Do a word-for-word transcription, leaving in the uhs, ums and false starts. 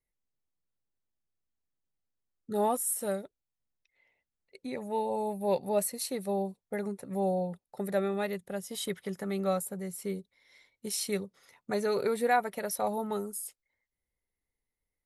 Nossa, e eu vou, vou, vou assistir, vou perguntar, vou convidar meu marido pra assistir, porque ele também gosta desse estilo. Mas eu, eu jurava que era só romance.